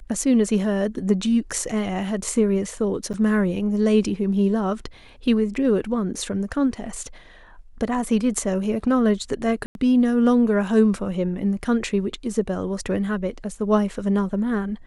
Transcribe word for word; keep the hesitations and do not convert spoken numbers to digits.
As soon as he heard that the Duke's heir had serious thoughts of marrying the lady whom he loved, he withdrew at once from the contest. But as he did so, he acknowledged that there could be no longer a home for him in the country which Isabel was to inhabit as the wife of another man.